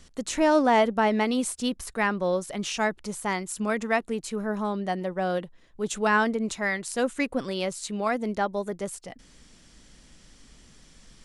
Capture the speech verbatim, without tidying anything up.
The trail led by many steep scrambles and sharp descents more directly to her home than the road, which wound and turned so frequently as to more than double the distance.